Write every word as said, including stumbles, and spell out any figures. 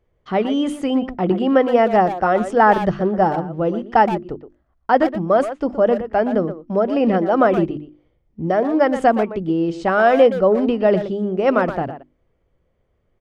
ಹಳೀ sync ಅಡಿಗಿ ಮನ್ಯಾಗ ಕಾಣ್ಸ್ಲಾರ್ದ ಹಂಗ ವಳಿಕಾಗಿತ್ತು. ಅದಕ್ ಮಸ್ತ್ ಹೊರಗ್ ತಂದು ಮೊದ್ಲಿನ ಹಂಗ ಮಾಡಿರಿ. ನಂಗನಸ ಮಟ್ಟಿಗೆ ಶಾಣೆ ಗೌಂಡಿಗಳ್ ಹಿಂಗೇ ಮಾಡ್ತಾರ.